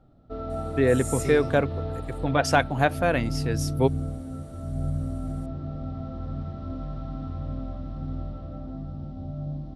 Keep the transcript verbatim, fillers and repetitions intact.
Ele, porque eu Sim. quero conversar com referências. Vou